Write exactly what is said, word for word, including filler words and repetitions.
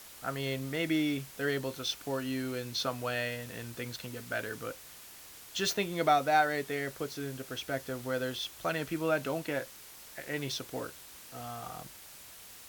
I mean, maybe they're able to support you in some way and, and things can get better. But just thinking about that right there puts it into perspective where there's plenty of people that don't get any support. Um,